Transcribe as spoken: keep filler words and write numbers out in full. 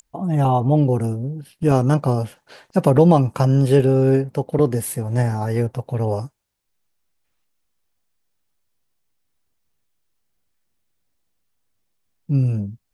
いや、モンゴル、いや、なんか、やっぱロマン感じるところですよね、ああいうところは。うん。